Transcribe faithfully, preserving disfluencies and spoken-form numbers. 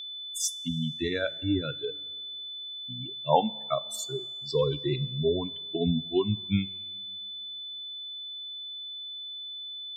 die der Erde. Die Raumkapsel soll den Mond umrunden